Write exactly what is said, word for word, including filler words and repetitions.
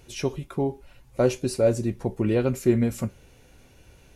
Shōchiku beispielsweise die populären Filme von